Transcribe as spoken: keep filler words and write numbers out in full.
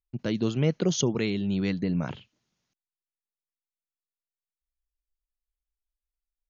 treinta y dos metros sobre el nivel del mar.